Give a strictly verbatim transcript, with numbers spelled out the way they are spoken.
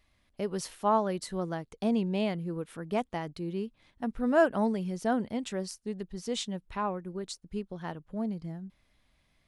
It was folly to elect any man who would forget that duty and promote only his own interests through the position of power to which the people had appointed him.